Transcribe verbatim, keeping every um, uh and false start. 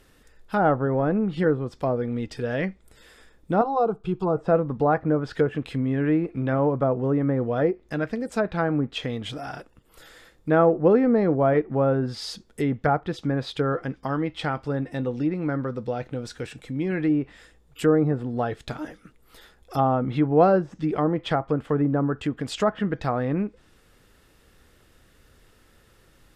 Hi everyone, here's what's bothering me today. Not a lot of people outside of the Black Nova Scotian community know about William A. White, and I think it's high time we change that. Now, William A. White was a Baptist minister, an army chaplain, and a leading member of the Black Nova Scotian community during his lifetime. Um, he was the army chaplain for the number two Construction Battalion.